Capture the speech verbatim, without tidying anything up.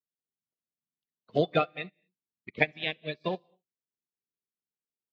Cole Gutman, Mackenzie Entwistle,